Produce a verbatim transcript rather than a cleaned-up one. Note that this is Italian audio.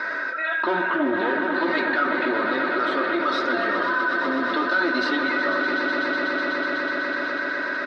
Conclude come campione la sua prima stagione con un totale di sei vittorie.